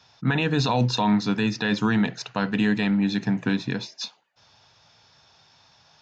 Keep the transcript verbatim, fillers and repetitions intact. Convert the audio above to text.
Many of his old songs are these days remixed by video game music enthusiasts.